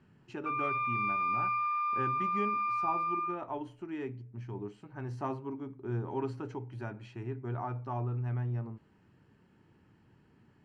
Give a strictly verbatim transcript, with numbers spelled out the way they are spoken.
ya da dört diyeyim ben ona. Bir gün Salzburg'a, Avusturya'ya gitmiş olursun. Hani Salzburg, orası da çok güzel bir şehir. Böyle Alp dağlarının hemen yanında.